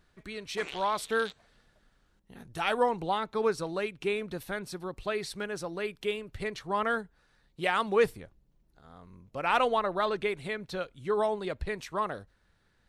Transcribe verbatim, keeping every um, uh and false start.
championship roster. Yeah, Dairon Blanco is a late-game defensive replacement, as a late-game pinch runner. Yeah, I'm with you. Um, but I don't want to relegate him to you're only a pinch runner.